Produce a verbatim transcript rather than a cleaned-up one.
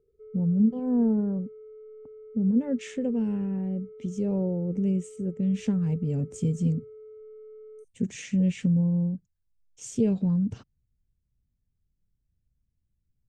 我们那儿我们那儿吃的吧，比较类似，跟上海比较接近，就吃那什么蟹黄汤。